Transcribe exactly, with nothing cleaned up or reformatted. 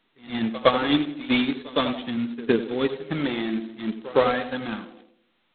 and find these functions to voice commands and try them out.